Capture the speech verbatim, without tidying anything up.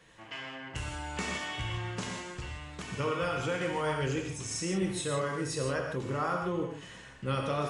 Dobar dan, želim, moje ime je Žikica Simić, ovo je emisija Leto u gradu na talasu